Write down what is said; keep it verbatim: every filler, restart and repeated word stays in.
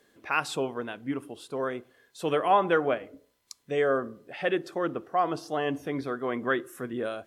Passover and that beautiful story. So they're on their way. They are headed toward the promised land. Things are going great for the uh,